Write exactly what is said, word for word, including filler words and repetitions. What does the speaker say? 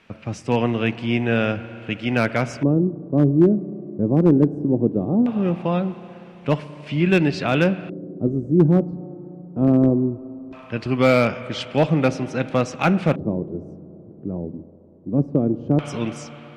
Pastorin Regine, Regina Gassmann war hier. Wer war denn letzte Woche da? Wir fragen. Doch viele, nicht alle. Also sie hat ähm, darüber gesprochen, dass uns etwas anvertraut ist, Glauben. Was für ein Schatz uns